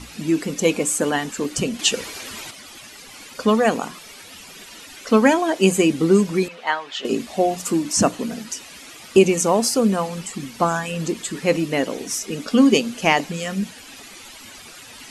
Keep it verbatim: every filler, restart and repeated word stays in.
you can take a cilantro tincture. Chlorella. Chlorella is a blue-green algae whole food supplement. It is also known to bind to heavy metals, including cadmium,